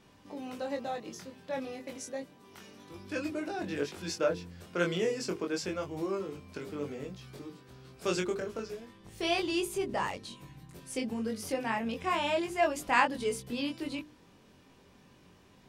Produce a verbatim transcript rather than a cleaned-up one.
com o mundo ao redor. Isso, pra mim, é felicidade. Ter liberdade. Acho que felicidade, pra mim, é isso. Eu poder sair na rua tranquilamente, tudo. Fazer o que eu quero fazer. Felicidade. Segundo o dicionário Michaelis, é o estado de espírito de